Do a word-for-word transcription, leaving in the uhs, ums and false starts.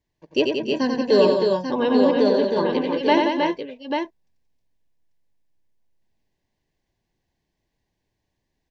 tiếp tiếp sang cái tường, xong em mua tường tường tiếp cái bếp, tiếp cái bếp